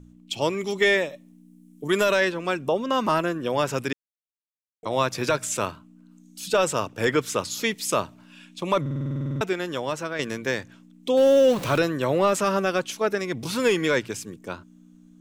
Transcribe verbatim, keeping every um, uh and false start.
전국에 우리나라에 정말 너무나 많은 영화사들이 영화 제작사, 투자사, 배급사, 수입사 정말 되는 영화사가 있는데 또 다른 영화사 하나가 추가되는 게 무슨 의미가 있겠습니까?